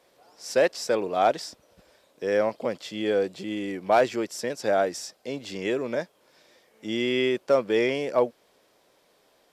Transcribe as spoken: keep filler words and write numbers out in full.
sete celulares, é uma quantia de mais de oitocentos reais em dinheiro, né? E também